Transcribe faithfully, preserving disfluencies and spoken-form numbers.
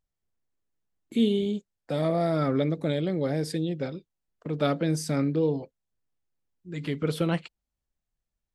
Y estaba hablando con él en lenguaje de señas y tal, pero estaba pensando de que hay personas que